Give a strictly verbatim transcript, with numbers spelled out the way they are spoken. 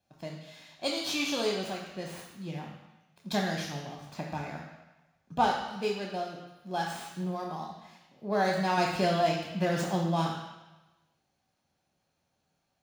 And, and it's usually it was like this, you know, generational wealth type buyer. But they were the less normal. Whereas now I feel like there's a lot